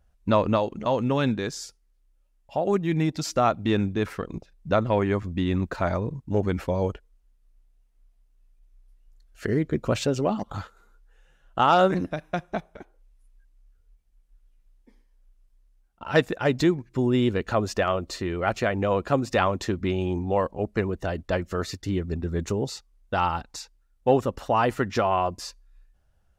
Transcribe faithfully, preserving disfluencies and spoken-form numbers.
Now, now, now, knowing this, how would you need to start being different than how you've been, Kyle, moving forward? Very good question as well. Um, I th- I do believe it comes down to, actually I know it comes down to being more open with that diversity of individuals that both apply for jobs